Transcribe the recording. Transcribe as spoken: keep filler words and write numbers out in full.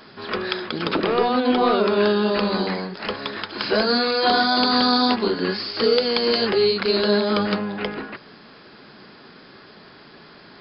In a broken world, I fell in love with a silly girl.